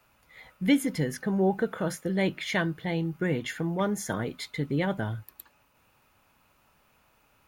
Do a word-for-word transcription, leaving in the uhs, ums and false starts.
Visitors can walk across the Lake Champlain Bridge from one site to the other.